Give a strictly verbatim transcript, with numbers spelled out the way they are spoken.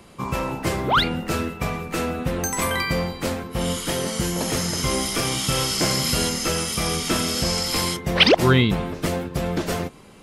Green.